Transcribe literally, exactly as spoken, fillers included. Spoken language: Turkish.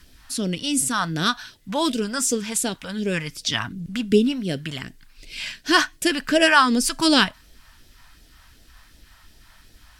Sonra insanlığa bordro nasıl hesaplanır öğreteceğim. Bir benim ya bilen. Hah tabii karar alması kolay.